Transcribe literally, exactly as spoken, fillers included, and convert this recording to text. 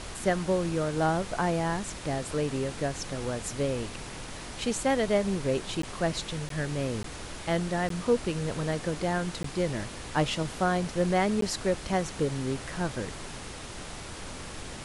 "Semble your love?" I asked, as Lady Augusta was vague. She said at any rate she'd question her maid, and I'm hoping that when I go down to dinner I shall find the manuscript has been recovered.